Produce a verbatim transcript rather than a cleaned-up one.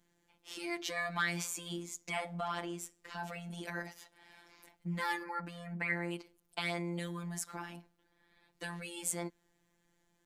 Here Jeremiah sees dead bodies covering the earth. None were being buried, and no one was crying. The reason